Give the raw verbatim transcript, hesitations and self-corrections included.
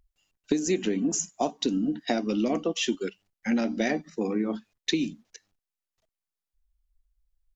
Fizzy drinks often have a lot of sugar and are bad for your teeth.